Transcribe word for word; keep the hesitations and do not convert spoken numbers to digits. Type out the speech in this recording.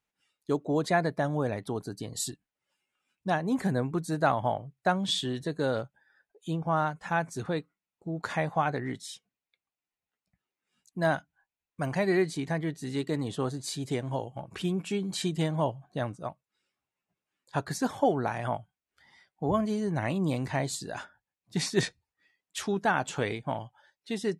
由国家的单位来做这件事。那你可能不知道齁，当时这个樱花它只会估开花的日期，那满开的日期它就直接跟你说是七天后齁，平均七天后这样子哦。好，可是后来齁，我忘记是哪一年开始啊，就是出大锤齁，就是